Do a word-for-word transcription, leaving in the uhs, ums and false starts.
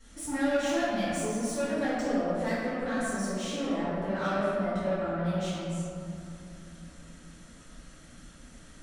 Smaller shortmix is a sort of a dual factor processor shootout with their arithmetic combinations.